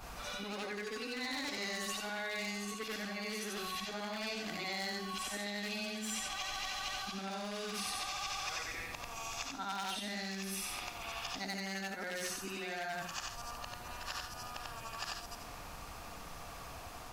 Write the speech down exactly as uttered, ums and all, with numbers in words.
What we're looking at as far as different ways of flowing and settings, modes, options, and then of course the uh,